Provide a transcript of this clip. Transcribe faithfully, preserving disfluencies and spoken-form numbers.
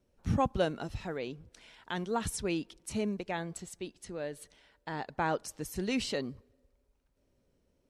problem of hurry. And last week, Tim began to speak to us uh, about the solution.